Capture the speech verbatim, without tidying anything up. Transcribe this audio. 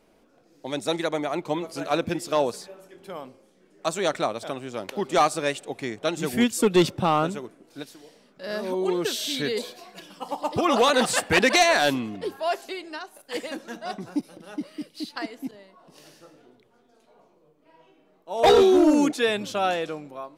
Und wenn es dann wieder bei mir ankommt, sind alle Pins raus. Achso, ja klar, das kann natürlich sein. Gut, ja, hast du recht, okay, dann ist ja gut. Wie fühlst du dich, Pan? Ist ja gut. Letzte Äh, oh shit. Pull one and spin again. Ich wollte ihn nass nehmen. Scheiße, ey. Oh, oh, gute Entscheidung, Bram.